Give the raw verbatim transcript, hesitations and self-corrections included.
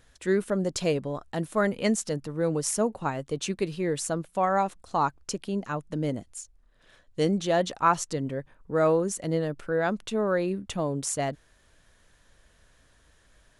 drew from the table, and for an instant the room was so quiet that you could hear some far-off clock ticking out the minutes. Then Judge Ostrander rose and in a peremptory tone said,